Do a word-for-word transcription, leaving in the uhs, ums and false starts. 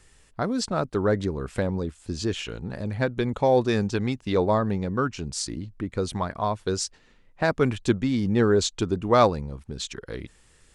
I was not the regular family physician and had been called in to meet the alarming emergency because my office happened to be nearest to the dwelling of Mister A.